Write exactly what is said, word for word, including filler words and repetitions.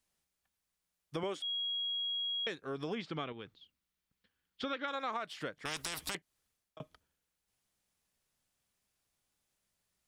the most or the least amount of wins. So they got on a hot stretch, right? They've picked up